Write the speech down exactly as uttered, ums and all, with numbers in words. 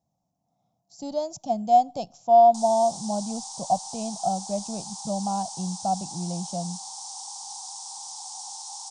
Students can then take four more modules to obtain a graduate diploma in public relations.